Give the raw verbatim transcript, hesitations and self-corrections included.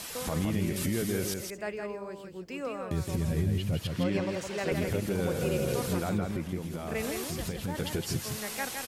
Familien geführt ist. Secretario ejecutivo. Jetzt hier in der Innenstadt spielt. Podríamos decirle a la gente como el director. Renuncia.